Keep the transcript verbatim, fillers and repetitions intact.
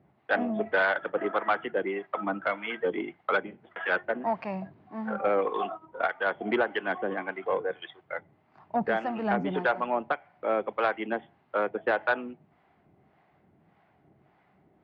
Dan hmm. sudah dapat informasi dari teman kami dari Kepala Dinas Kesehatan. Okay. Hmm. Uh, ada sembilan jenazah yang akan dibawa dari Subang. Okay, dan kami jenazah. sudah mengontak uh, Kepala Dinas uh, Kesehatan